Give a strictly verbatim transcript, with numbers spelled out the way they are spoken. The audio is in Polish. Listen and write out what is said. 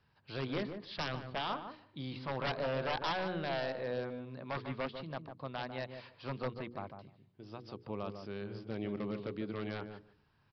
że jest szansa i są re, realne e, możliwości na pokonanie rządzącej partii. Za co Polacy, zdaniem Roberta Biedronia,